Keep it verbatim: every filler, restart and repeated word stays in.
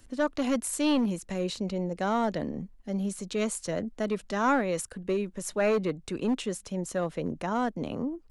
The doctor had seen his patient in the garden, and he suggested that if Darius could be persuaded to interest himself in gardening,